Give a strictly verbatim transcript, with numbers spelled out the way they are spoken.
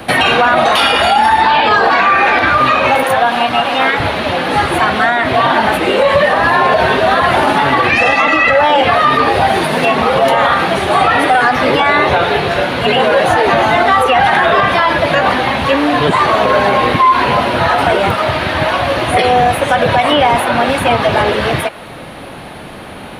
uang kalau neneknya sama sama saya. Terus tadi kue dan juga kalau antunya ini siapa mungkin apa ya suka dukanya ya semuanya saya udah balik.